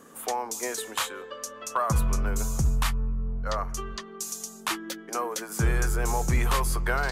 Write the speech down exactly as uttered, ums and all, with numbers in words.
Perform against me shit. Prosper, nigga. Yeah. You know what this is, M O B Hustle Gang.